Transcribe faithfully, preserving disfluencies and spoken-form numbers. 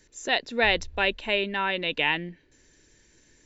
Set Red by K nine again.